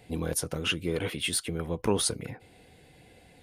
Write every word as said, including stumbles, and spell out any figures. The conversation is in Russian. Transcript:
Занимается также географическими вопросами.